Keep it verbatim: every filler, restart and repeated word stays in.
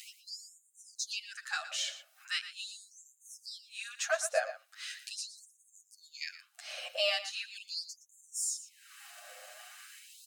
you know the coach, that you, you trust them. And you